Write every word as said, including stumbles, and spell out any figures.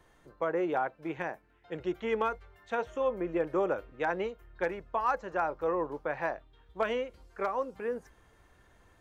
बड़े याट भी हैं। इनकी कीमत छह सौ मिलियन डॉलर यानी करीब पाँच हजार करोड़ रुपए है। वहीं क्राउन प्रिंस